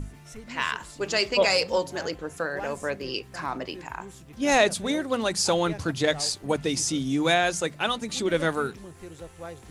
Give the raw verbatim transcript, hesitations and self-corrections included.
path, which I think well, I ultimately preferred over the comedy path. Yeah, it's weird when like someone projects what they see you as. Like, I don't think she would have ever